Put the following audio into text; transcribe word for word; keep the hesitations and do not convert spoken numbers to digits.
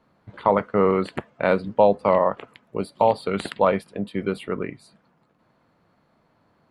Colicos as Baltar was also spliced into this release.